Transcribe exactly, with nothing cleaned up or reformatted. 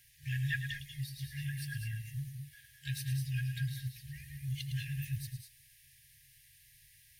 Mein Laptop ist zu heiß gewesen, als das Band des Soprano nicht mehr anfassen.